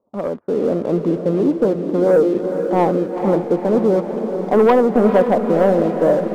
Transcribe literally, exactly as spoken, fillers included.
poetry and, and do some research to really um, come into this interview. And one of the things I kept hearing is that